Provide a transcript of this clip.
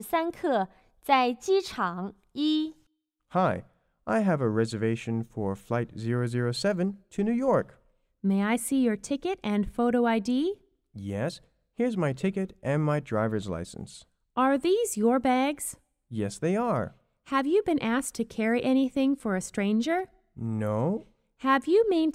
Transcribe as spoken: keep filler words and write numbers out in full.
三课在机场一 Hi, I have a reservation for flight zero zero seven to New York. May I see your ticket and photo I D? Yes, here's my ticket and my driver's license. Are these your bags? Yes, they are. Have you been asked to carry anything for a stranger? No. Have you maintained